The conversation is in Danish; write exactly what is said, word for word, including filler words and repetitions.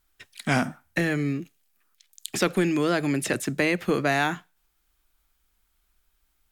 Ja. Øhm, så kunne en måde at argumentere tilbage på være,